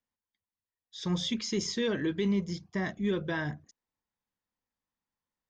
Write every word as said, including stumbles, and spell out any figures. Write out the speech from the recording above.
Son successeur, le bénédictin Urbain